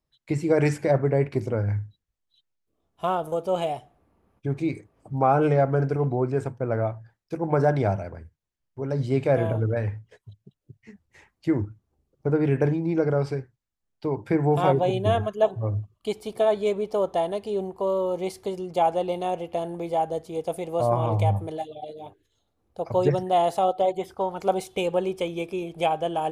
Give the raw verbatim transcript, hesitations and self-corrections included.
किसी का risk appetite कितना है। हाँ वो तो है। क्योंकि मान लिया मैंने तेरे को बोल दिया, सब पे लगा, तेरे को मजा नहीं आ रहा है भाई, बोला ये क्या रिटर्न है हाँ भाई। क्यों, मतलब ये रिटर्न ही नहीं लग रहा उसे, तो फिर वो हाँ फायदा वही नहीं ना, है। मतलब हाँ किसी का ये भी तो होता है ना कि उनको रिस्क ज़्यादा लेना है और रिटर्न भी ज़्यादा चाहिए, तो फिर वो हाँ स्मॉल हाँ कैप हाँ। में लगाएगा। तो अब कोई जैसे, बंदा ऐसा होता है जिसको मतलब स्टेबल ही चाहिए कि ज़्यादा लाल